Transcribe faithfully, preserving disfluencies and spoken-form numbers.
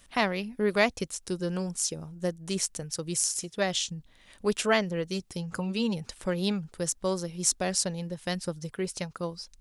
Harry regretted to the nuncio that distance of his situation, which rendered it inconvenient for him to expose his person in defence of the Christian cause.